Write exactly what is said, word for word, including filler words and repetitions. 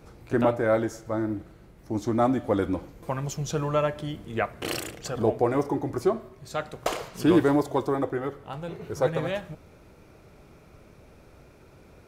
¿Qué tal? Materiales van funcionando y cuáles no? Ponemos un celular aquí y ya se rompe. ¿Lo ponemos con compresión? Exacto. Sí, y vemos cuál truena primero. Ándale, buena idea.